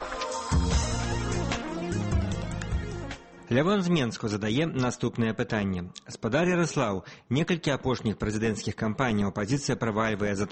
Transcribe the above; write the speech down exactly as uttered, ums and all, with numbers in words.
Лявон з Менску задае наступнае пытанне. Спадар Яраслаў, некалькі апошніх прэзідэнцкіх кампаній апазіцыя правальвае з-за